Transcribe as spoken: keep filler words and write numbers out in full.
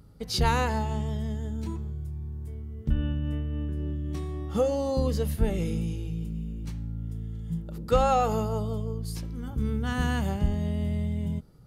A child who's afraid of ghosts at night.